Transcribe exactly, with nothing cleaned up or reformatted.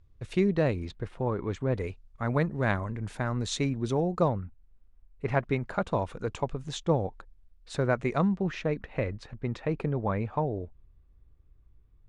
A few days before it was ready, I went round and found the seed was all gone. It had been cut off at the top of the stalk, so that the umbel-shaped heads had been taken away whole.